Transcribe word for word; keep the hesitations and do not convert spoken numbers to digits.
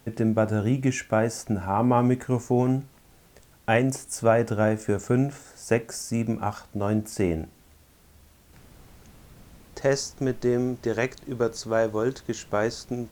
mit dem batteriegespeisten Hama-Mikrofon eins, zwei, drei, vier, fünf, sechs, sieben, acht, neun, zehn. Test mit dem direkt über zwei Volt gespeisten